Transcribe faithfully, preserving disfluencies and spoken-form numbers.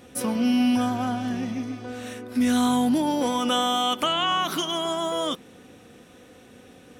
总爱描摹那大河。